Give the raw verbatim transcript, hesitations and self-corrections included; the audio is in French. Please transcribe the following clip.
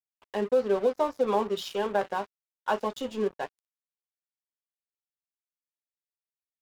impose le recensement des chiens bâtards assorti d'une taxe.